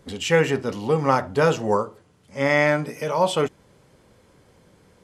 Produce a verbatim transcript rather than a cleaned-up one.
It shows you that Illumi-Lock does work, and it also